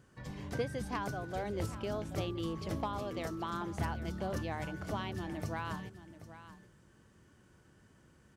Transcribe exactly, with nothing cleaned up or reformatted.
This is how they'll learn the skills they need to follow their moms out in the goat yard and climb on the rock.